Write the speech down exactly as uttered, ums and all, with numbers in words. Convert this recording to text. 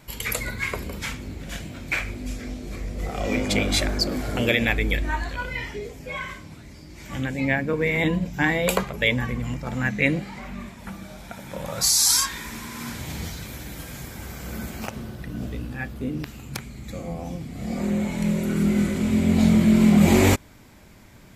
uh, will change siya. So tanggalin natin yun. So, ang natin gagawin ay patayin natin yung motor natin. Tapos pinutin natin itong